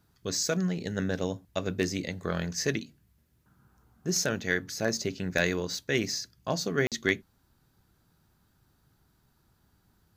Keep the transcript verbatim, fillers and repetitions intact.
was suddenly in the middle of a busy and growing city. This cemetery, besides taking valuable space, also raised great